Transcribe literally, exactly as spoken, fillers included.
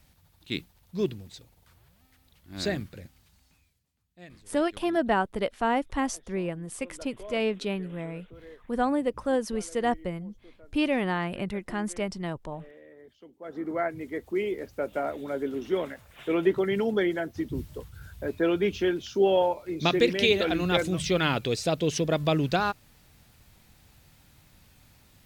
Chi? Gudmundsson. Eh. Sempre. So it came about that at five past three on the sixteenth day of January, with only the clothes we stood up in, Peter and I entered Constantinople. Sono quasi due anni che qui è stata una delusione. Te lo dicono i numeri innanzitutto. Eh, te lo dice il suo inserimento. Ma perché non ha funzionato? È stato sopravvalutato?